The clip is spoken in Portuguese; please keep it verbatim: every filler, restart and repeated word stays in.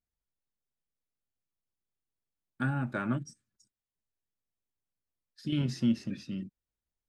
Ah, tá. Não... Sim, sim, sim, sim.